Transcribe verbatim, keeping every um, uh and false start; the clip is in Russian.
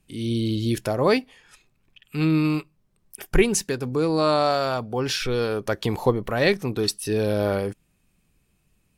и, и второй. В принципе, это было больше таким хобби-проектом, то есть